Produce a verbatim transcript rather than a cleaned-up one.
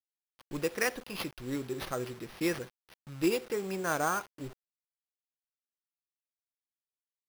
O decreto que instituiu o estado de defesa determinará o